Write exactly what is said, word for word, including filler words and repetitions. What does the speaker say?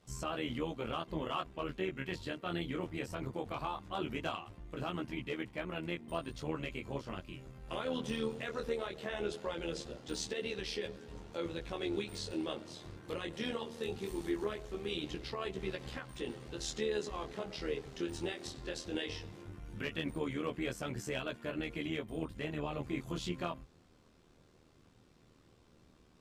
सारे योग रातों रात पलटे, ब्रिटिश जनता ने यूरोपीय संघ को कहा अलविदा। प्रधानमंत्री डेविड कैमरन ने पद छोड़ने की घोषणा की। I will do everything I can as Prime Minister to steady the ship over the coming weeks and months. But I do not think it would be right for me to try to be the captain that steers our country to its next destination. Britain को यूरोपीय संघ से अलग करने के लिए vote देने वालों की खुशी का